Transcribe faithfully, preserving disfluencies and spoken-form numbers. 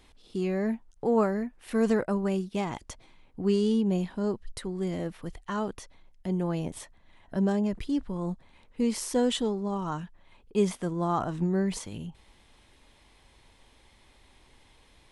Here, or further away yet, we may hope to live without annoyance among a people whose social law is the law of mercy.